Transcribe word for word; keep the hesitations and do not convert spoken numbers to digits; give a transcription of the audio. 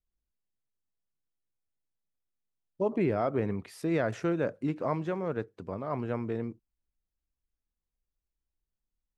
Hobi ya benimkisi. Ya şöyle ilk amcam öğretti bana. Amcam benim